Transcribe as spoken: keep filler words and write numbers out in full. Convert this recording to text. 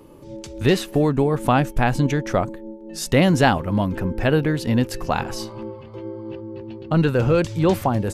This four-door, five-passenger truck stands out among competitors in its class. Under the hood, you'll find a